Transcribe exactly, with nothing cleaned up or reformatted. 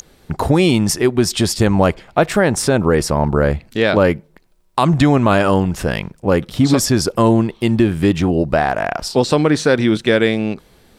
In Queens, it was just him like, I transcend race, hombre. Yeah. Like, I'm doing my own thing. Like, he so, was his own individual badass. Well, somebody said he was getting